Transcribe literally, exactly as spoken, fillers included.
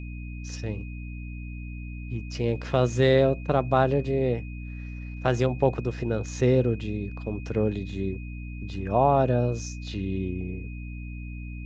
sim. E tinha que fazer o trabalho de fazer um pouco do financeiro, de controle de, de horas, de